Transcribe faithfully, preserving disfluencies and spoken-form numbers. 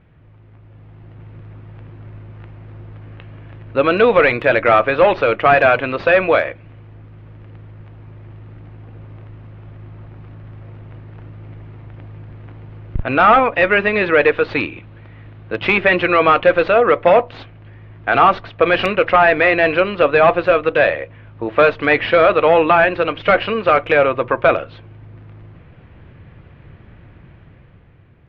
The maneuvering telegraph is also tried out in the same way. And now everything is ready for sea. The chief engine room artificer reports and asks permission to try main engines of the officer of the day, who first makes sure that all lines and obstructions are clear of the propellers.